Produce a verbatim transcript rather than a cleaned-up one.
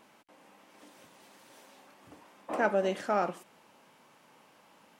Cafodd ei chorff